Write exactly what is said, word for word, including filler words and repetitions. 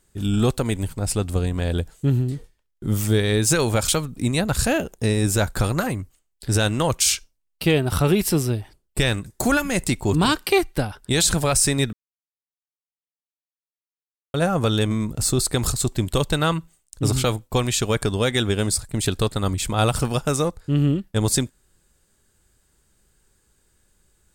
לא תמיד נכנס לדברים האלה. וזהו, ועכשיו עניין אחר, זה הקרניים, זה הנוטש. כן, החריץ הזה. כן, כולם העתיקו אותו. מה הקטע? יש חברה סינית, אבל הם עשו הסכם חסות עם טוטנהאם, אז עכשיו כל מי שרואה כדורגל ויראה משחקים של טוטנהאם ישמע על החברה הזאת, הם עושים